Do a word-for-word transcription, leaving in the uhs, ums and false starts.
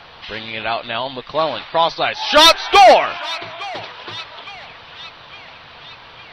Bringing it out now, McClellan. Cross ice. Shot, score!